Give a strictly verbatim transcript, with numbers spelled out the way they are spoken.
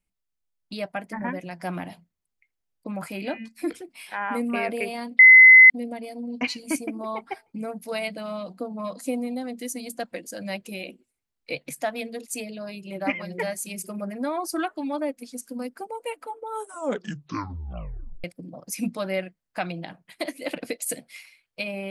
y aparte Ajá. mover la cámara, como Halo. Mm. Ah, Me ok, ok. marean, me marean muchísimo, no puedo, como genuinamente soy esta persona que eh, está viendo el cielo y le da vueltas y es como de, no, solo acomódate, y es como de, ¿cómo me acomodo? Y como sin poder caminar de reversa. Eh,